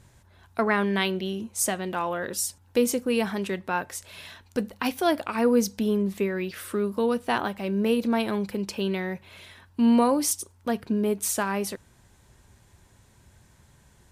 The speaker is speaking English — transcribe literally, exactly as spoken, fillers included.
around ninety-seven dollars, basically a hundred bucks. But I feel like I was being very frugal with that. Like I made my own container. Most like mid-size or